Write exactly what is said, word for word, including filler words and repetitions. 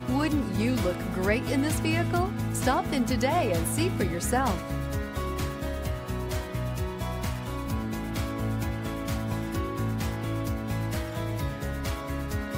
Wouldn't you look great in this vehicle? Stop in today and see for yourself.